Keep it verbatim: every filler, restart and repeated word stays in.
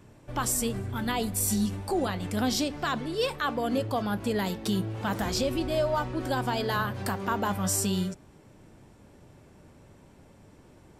Passé en Haïti, kou à l'étranger. Pas oublier abonner, commenter, liker, partager vidéo pour travail là capable avancer.